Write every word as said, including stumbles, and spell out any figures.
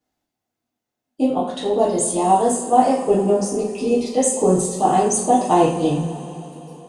Im Oktober des Jahres war er Gründungsmitglied des Kunstvereins Bad Aibling.